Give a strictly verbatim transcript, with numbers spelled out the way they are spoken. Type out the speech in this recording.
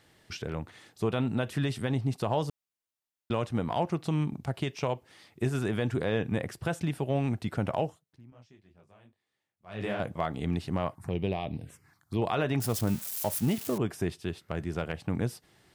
So, dann natürlich, wenn ich nicht zu Hause bin, Leute mit dem Auto zum Paketshop, ist es eventuell eine Expresslieferung, die könnte auch klimaschädlicher sein, weil der Wagen eben nicht immer voll beladen ist. So, allerdings, was man oft nicht berücksichtigt bei dieser Rechnung ist,